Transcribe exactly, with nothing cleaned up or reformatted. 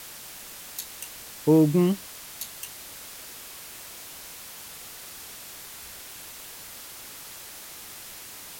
ogún,